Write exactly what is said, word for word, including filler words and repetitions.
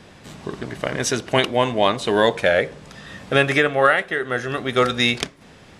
We're going to be fine. It says zero point one one, so we're okay. And then to get a more accurate measurement, we go to the